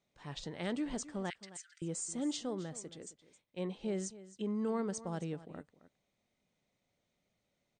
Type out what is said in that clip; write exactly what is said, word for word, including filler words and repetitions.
Paston Andrew has collected some of the essential messages in his enormous body of work.